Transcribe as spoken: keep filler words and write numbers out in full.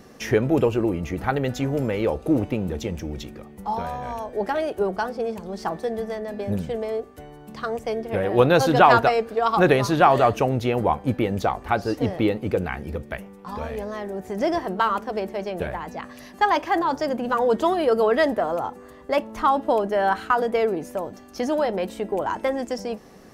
全部都是露营区，它那边几乎没有固定的建筑物几个。哦，对，我刚我刚心里想说，小镇就在那边，嗯、去那边。Town Center， 对我那是绕到，那等于是绕到中间往一边找，它是一边一个南一个北。哦，原来如此，这个很棒啊，特别推荐给大家。再来看到这个地方，我终于有个我认得了 ，Lake Taupo 的 Holiday Resort， 其实我也没去过啦，但是这是一